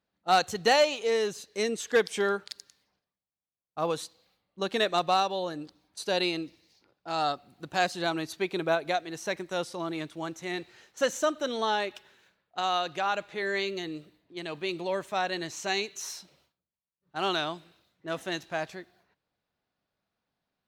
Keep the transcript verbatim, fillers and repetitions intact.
Uh, today is in Scripture. I was looking at my Bible and studying uh, the passage I'm speaking about. It got me to Second Thessalonians one ten. It says something like uh, God appearing and, you know, being glorified in His saints. I don't know. No offense, Patrick.